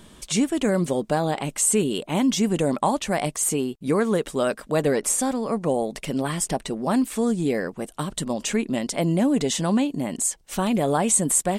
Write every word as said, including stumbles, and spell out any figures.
Juvederm Volbella X C and Juvederm Ultra X C, your lip look, whether it's subtle or bold, can last up to one full year with optimal treatment and no additional maintenance. Find a licensed specialist